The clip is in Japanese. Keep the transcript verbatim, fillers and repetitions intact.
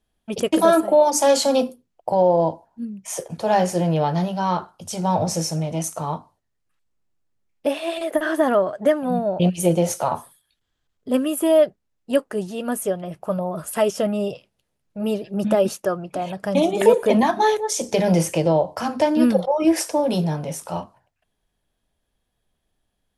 見て一ください。番こう、最初にこうん。う、すトライするには何が一番おすすめですか？えー、どうだろう。でも、出店ですか？レミゼよく言いますよね。この最初に見、見たい人みたいな感じ出店ってでよく。名前は知ってるんですけど、簡単に言うとうん。どういうストーリーなんですか？